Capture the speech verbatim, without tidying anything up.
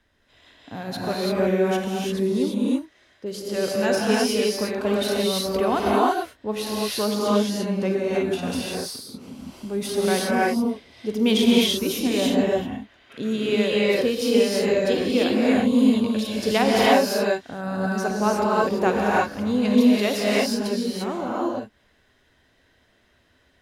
скорость немножко изменим. То есть у нас есть какое-то количество патреонов, в общем, сложности не дают, сейчас боюсь соврать, где-то меньше тысяч, наверное. И все эти деньги, они распределяются на зарплату редактора, они распределяются на канала.